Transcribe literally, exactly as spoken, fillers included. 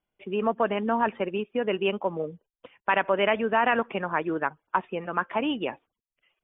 decidimos ponernos al servicio del bien común para poder ayudar a los que nos ayudan, haciendo mascarillas.